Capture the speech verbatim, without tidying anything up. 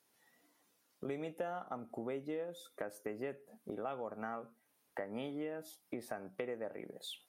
Limita amb Cubelles, Castellet i la Gornal, Canyelles i Sant Pere de Ribes.